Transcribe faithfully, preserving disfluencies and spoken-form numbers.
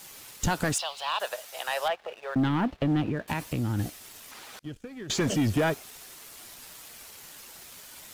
talk ourselves out of it. And I like that you're not and that you're acting on it. You figure since he's got